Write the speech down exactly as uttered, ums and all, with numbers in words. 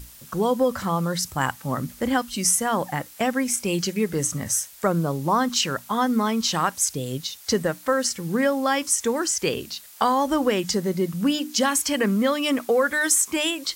a global commerce platform that helps you sell at every stage of your business, from the launch your online shop stage to the first real-life store stage, all the way to the did we just hit a million orders stage.